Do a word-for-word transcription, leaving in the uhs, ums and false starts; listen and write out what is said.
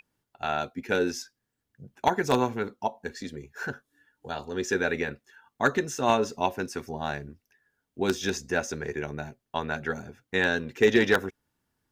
uh, because Arkansas's offensive, oh, excuse me, wow, let me say that again. Arkansas's offensive line was just decimated on that on that drive, and K J Jefferson